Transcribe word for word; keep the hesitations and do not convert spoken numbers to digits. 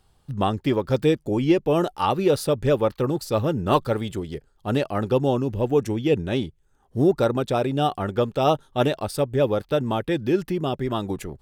માંગતી વખતે કોઈએ પણ આવી અસભ્ય વર્તણૂક સહન ન કરવી જોઈએ અને અણગમો અનુભવવો જોઈએ નહીં. હું કર્મચારીના અણગમતા અને અસભ્ય વર્તન માટે દિલથી માફી માંગું છું.